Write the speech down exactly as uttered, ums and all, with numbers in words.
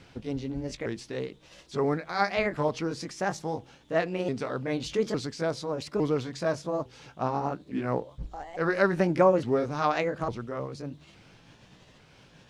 engine in this great state. So when our agriculture is successful, that means our main streets are successful, our schools are successful. Uh, you know, every, everything goes with how agriculture goes. And